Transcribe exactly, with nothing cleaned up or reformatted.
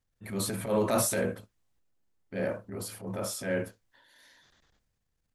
O que você falou tá certo. É, o que você falou tá certo.